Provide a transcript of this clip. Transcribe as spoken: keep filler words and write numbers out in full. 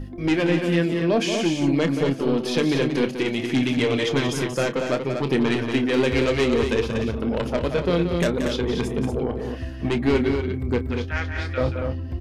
Mivel egy ilyen lassú, megfontolt, semmi nem történik feelingje van, és nagyon szép szákat látunk, pont én merítünk jellegén, a végén teljesen elmentem alfába, tehát olyan kellemesen éreztem, ahol még görgött a stábista.